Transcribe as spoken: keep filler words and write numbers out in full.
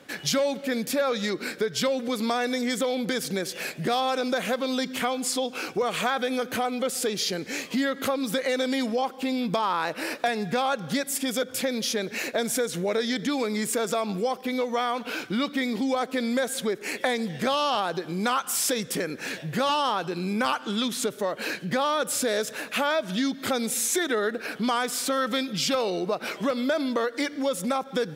Job can tell you that Job was minding his own business. God and the heavenly council were having a conversation. Here comes the enemy walking by, and God gets his attention and says, what are you doing? He says, I'm walking around looking who I can mess with. And God, not Satan, God, not Lucifer, God says, have you considered my servant Job? Remember, it was not the